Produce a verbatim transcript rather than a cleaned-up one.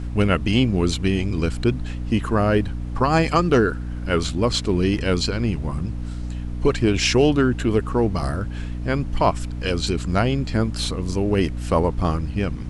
When a beam was being lifted, he cried, "Pry under!" as lustily as anyone, put his shoulder to the crowbar, and puffed as if nine-tenths of the weight fell upon him.